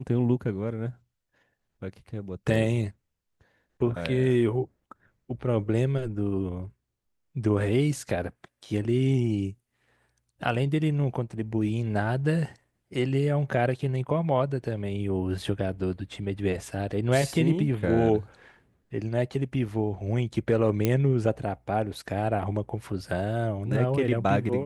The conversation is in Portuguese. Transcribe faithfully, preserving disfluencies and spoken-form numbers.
Não tem o Luca agora, né? Pra que quer botar ele? Tem, É. porque o, o problema do, do Reis, cara, que ele, além dele não contribuir em nada, ele é um cara que não incomoda também os jogadores do time adversário. Ele não é aquele Sim, pivô, cara. ele não é aquele pivô ruim que pelo menos atrapalha os caras, arruma confusão. Não é Não, ele aquele é um bagre pivô.